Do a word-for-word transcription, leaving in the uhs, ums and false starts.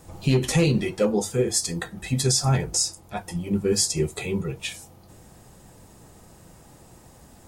He obtained a double first in computer science at the University of Cambridge.